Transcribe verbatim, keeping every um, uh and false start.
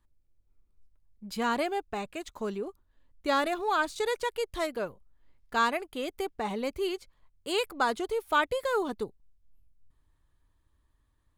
જ્યારે મેં પેકેજ ખોલ્યું ત્યારે હું આશ્ચર્યચકિત થઈ ગયો કારણ કે તે પહેલેથી જ એક બાજુથી ફાટી ગયું હતું!